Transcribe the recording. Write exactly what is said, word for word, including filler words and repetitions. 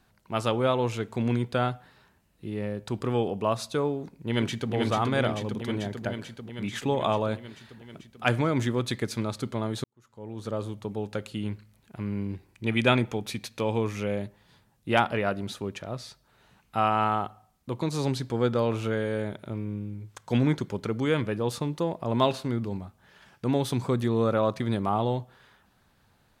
ma zaujalo, že komunita je tú prvou oblasťou. Neviem, či to bol neviem, zámer, alebo to, to nejak tak vyšlo, ale aj v mojom živote, keď som nastúpil na vysokú školu, zrazu to bol taký um, nevydaný pocit toho, že ja riadím svoj čas. A dokonca som si povedal, že um, komunitu potrebujem, vedel som to, ale mal som ju doma. Domov som chodil relatívne málo.